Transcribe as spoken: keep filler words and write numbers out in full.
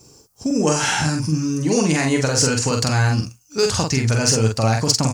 Hú, jó néhány évvel ezelőtt volt, talán öt-hat évvel ezelőtt találkoztam